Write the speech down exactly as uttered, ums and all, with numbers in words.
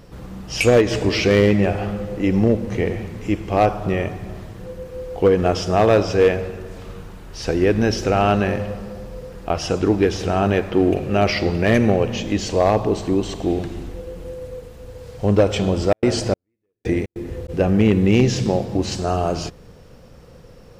Sva iskušenja i muke i patnje koje nas nalaze sa jedne strane, a sa druge strane tu našu nemoć i slabost ljudsku, onda ćemo zaista vidjeti da mi nismo u snazi.